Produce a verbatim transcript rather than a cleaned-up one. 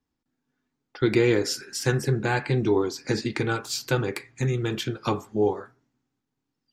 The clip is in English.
Trygaeus sends him back indoors as he cannot stomach any mention of war.